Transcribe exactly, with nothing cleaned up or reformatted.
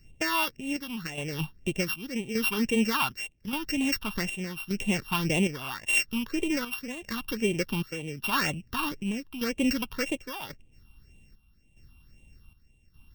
No, you didn't hire me, because you didn't use LinkedIn Jobs. LinkedIn has professionals you can't find anywhere else, including those who aren't actively looking for a new job, but might be working to the perfect role.